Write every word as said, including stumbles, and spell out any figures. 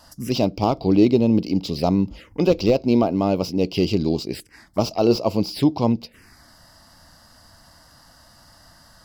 sich ein paar Kolleginnen mit ihm zusammen und erklärten ihm einmal, was in der Kirche los ist, was alles auf uns zukommt.